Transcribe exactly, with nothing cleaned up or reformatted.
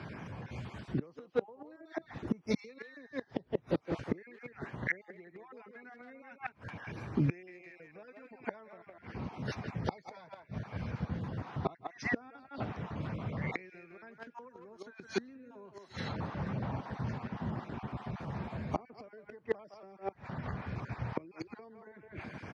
Yo soy pobre y tiene, llegó la mera mera de Radio Mojada. Ahí está. Ahí está el rancho Los Encinos. Vamos a ver qué pasa con este hombre